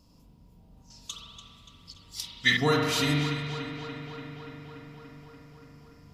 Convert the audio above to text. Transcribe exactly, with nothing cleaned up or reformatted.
Before I proceed,